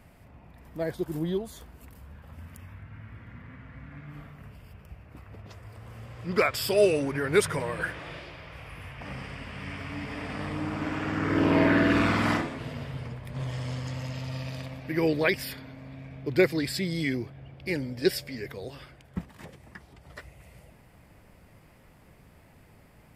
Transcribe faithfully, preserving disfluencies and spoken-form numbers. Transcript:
Nice looking wheels. You got soul when you're in this car. Big old lights. We'll definitely see you in this vehicle.